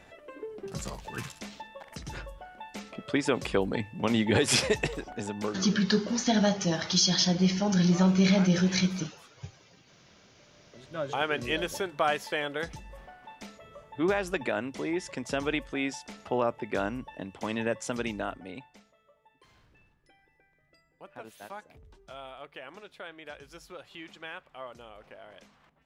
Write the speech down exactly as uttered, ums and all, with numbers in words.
That's awkward. Please don't kill me. One of you guys is a murderer. C'est plutôt conservateur qui cherche à défendre les intérêts des retraités. I'm an innocent bystander. Who has the gun, please? Can somebody please pull out the gun and point it at somebody, not me? What How the fuck? Uh, okay, I'm gonna try and meet out. Is this a huge map? Oh no. Okay, all right.